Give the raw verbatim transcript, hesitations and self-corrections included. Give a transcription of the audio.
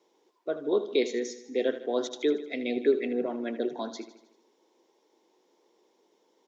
But both cases there are positive and negative environmental consequences.